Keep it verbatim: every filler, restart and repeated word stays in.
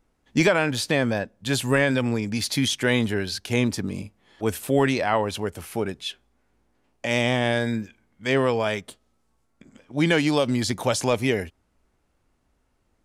You got to understand that just randomly, these two strangers came to me with forty hours worth of footage. And they were like, we know you love music, Questlove here.